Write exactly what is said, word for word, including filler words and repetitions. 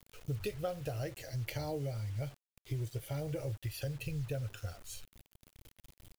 With Dick Van Dyke and Carl Reiner, he was the founder of Dissenting Democrats.